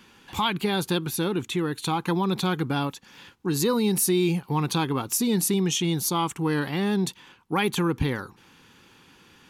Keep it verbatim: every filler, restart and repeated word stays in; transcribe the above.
podcast episode of T-Rex Talk, I want to talk about resiliency, I want to talk about C N C machine software, and right to repair.